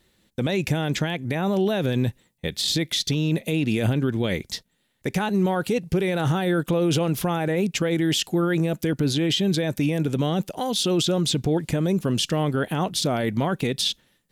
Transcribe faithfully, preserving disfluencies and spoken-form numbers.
The May contract down eleven at sixteen eighty a hundredweight. The cotton market put in a higher close on Friday, traders squaring up their positions at the end of the month. Also some support coming from stronger outside markets.